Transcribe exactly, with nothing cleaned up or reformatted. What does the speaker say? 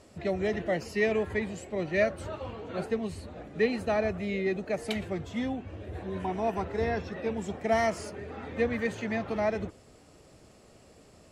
Que é um grande parceiro, fez os projetos. Nós temos desde a área de educação infantil, uma nova creche, temos o C R A S, temos investimento na área do